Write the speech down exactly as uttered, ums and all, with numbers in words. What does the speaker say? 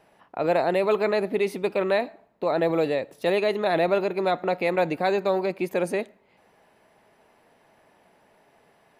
अगर अनेबल करना है तो फिर इसी पे करना है तो अनेबल हो जाए। चलिए गाइज मैं अनेबल करके मैं अपना कैमरा दिखा देता हूँ कि किस तरह से